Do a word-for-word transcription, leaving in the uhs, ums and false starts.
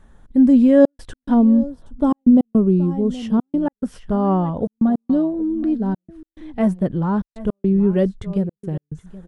In the years to come, thy memory will shine like the star of my lonely life, as that last story we read together says.